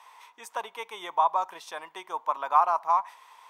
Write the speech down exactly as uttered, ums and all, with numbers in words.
इस तरीके के ये बाबा क्रिश्चियनिटी के ऊपर लगा रहा था